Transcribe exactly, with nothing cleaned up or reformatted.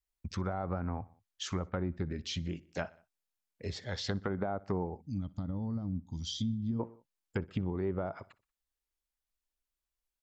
giuravano sulla parete del Civetta, e ha sempre dato una parola, un consiglio per chi voleva